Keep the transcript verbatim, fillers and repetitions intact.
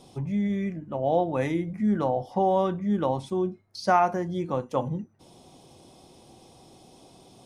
芋螺为芋螺科芋螺属下的一个种。